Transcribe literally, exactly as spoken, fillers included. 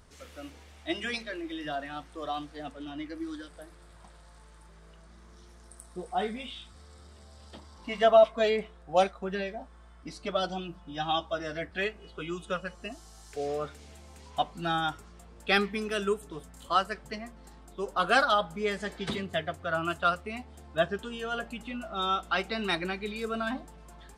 बर्तन एंजॉइंग करने के लिए जा रहे हैं आप, तो आराम से यहाँ पर नहाने का भी हो जाता है। तो आई विश कि जब आपका ये वर्क हो जाएगा इसके बाद हम यहाँ पर एज ए ट्रे इसको यूज़ कर सकते हैं और अपना कैंपिंग का लुत्फ उठा सकते हैं। तो अगर आप भी ऐसा किचन सेटअप कराना चाहते हैं, वैसे तो ये वाला किचन आई टेन मैग्ना के लिए बना है,